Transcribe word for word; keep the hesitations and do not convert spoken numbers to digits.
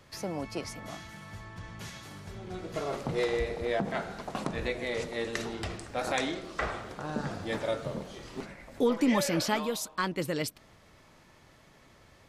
Muchísimo. Perdón, eh, eh, acá, desde que el, estás ahí ah. y entran todos. Últimos ensayos antes del estreno.